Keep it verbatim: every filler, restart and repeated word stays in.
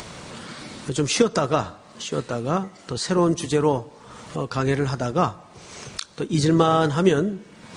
좀 쉬었다가 쉬었다가 또 새로운 주제로 강의를 하다가 또 잊을만 하면